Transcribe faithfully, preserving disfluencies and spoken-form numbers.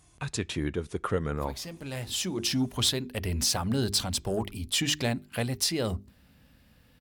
attitude of the criminal. For eksempel er syvogtyve procent af den samlede transport i Tyskland relateret